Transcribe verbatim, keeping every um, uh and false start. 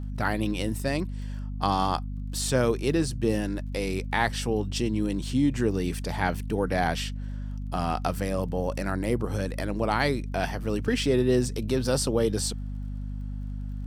dining in thing. Uh, so it has been a actual genuine huge relief to have DoorDash uh, available in our neighborhood. And what I uh, have really appreciated is it gives us a way to